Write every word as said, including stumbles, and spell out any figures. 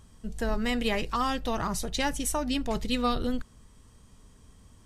membri ai altor asociații sau, dimpotrivă, încă